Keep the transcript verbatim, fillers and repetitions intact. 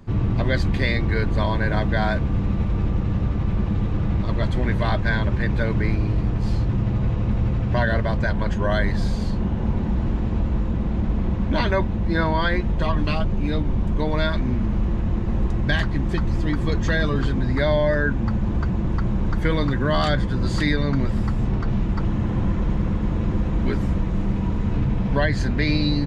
I've got some canned goods on it. I've got I've got twenty-five pound of pinto beans. Probably got about that much rice. No, no, you know, I ain't talking about, you know, going out and backing fifty-three foot trailers into the yard, filling the garage to the ceiling with with rice and beans.